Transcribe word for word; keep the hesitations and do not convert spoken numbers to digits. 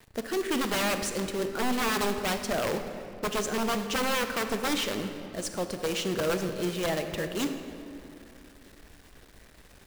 The country develops into an undulating plateau, which is under general cultivation, as cultivation goes in Asiatic Turkey.